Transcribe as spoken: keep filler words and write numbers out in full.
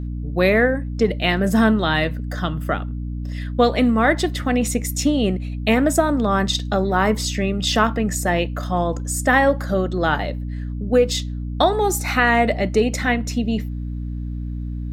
Where did Amazon Live come from? Well, in March of twenty sixteen, Amazon launched a live-streamed shopping site called Style Code Live, which almost had a daytime T V